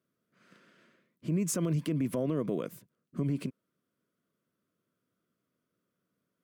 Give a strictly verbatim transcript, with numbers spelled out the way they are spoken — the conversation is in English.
He needs someone he can be vulnerable with, whom he can